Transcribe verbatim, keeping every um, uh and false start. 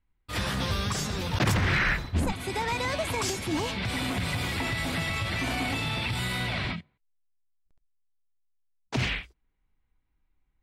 すがはローグさんですね。